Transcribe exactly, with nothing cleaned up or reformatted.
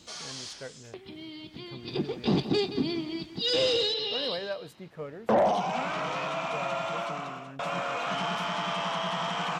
and it's starting to become really... But anyway, that was Decoders. And, uh,